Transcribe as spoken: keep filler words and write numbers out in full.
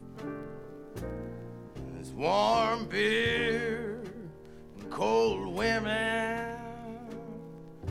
There's warm beer and cold women